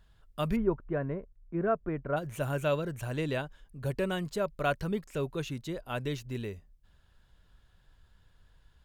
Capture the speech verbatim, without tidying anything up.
अभियोक्त्याने Ierapetra जहाजावर झालेल्या घटनांच्या प्राथमिक चौकशीचे आदेश दिले.